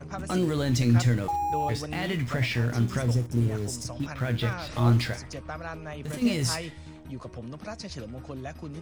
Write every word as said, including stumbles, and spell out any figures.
Unrelenting turnover added pressure on project leaders to keep projects on track. The thing is,